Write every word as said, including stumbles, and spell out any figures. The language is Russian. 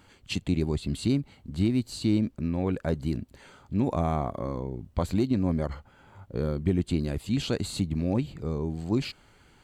четыре восемь семь девять семь ноль один. Ну а э, последний номер э, бюллетеня афиша, седьмой, э, выше.